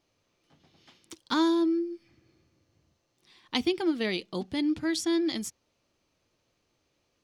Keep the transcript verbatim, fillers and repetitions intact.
Um, I think I'm a very open person, and